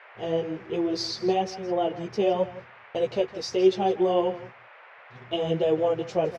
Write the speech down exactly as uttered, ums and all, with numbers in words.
and it was masking a lot of detail, and it kept the stage height low, and I wanted to try to